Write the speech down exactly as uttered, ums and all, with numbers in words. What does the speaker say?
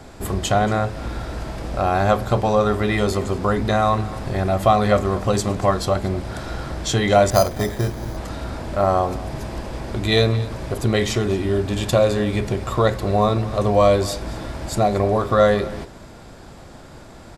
From China. Uh, I have a couple other videos of the breakdown, and I finally have the replacement part so I can show you guys how to fix it. Um, again, you have to make sure that your digitizer, you get the correct one, otherwise it's not going to work right.